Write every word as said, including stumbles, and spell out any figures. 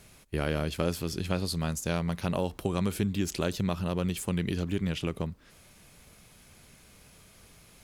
Ja, ja, ich weiß, was, ich weiß, was du meinst. Ja, man kann auch Programme finden, die das Gleiche machen, aber nicht von dem etablierten Hersteller kommen.